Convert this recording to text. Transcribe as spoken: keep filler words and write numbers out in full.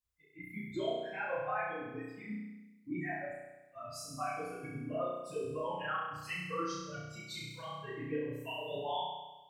If you don't have a Bible with you, we have uh, some Bibles that we'd love to loan out, the same version that I'm teaching from, that you'll be able to follow along.